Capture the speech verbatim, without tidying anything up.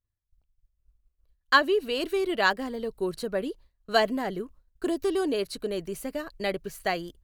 అవి వేర్వేరు రాగాలలో కూర్చబడి వర్ణాలు, కృతులు నేర్చుకునే దిశగా నడిపిస్తాయి.